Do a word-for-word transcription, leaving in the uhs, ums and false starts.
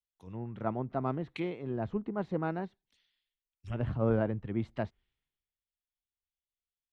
con un Ramón Tamames que en las últimas semanas no ha dejado de dar entrevistas